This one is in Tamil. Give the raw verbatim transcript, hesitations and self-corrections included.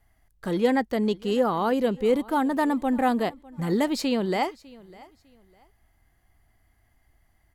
கல்யாணத்தன்னிக்கு ஆயிரம் பேருக்கு அன்னதானம் பண்றாங்க, நல்ல விஷயம்ல.